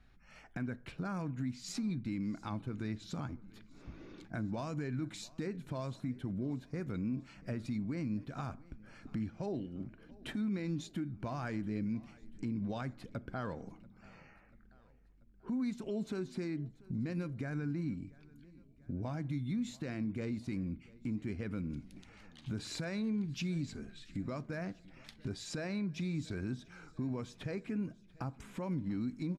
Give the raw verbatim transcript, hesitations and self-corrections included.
And a cloud received him out of their sight. And while they looked steadfastly towards heaven as he went up, behold, two men stood by them in white apparel, who is also said, Men of Galilee, why do you stand gazing into heaven? The same Jesus, you got that? The same Jesus who was taken up from you into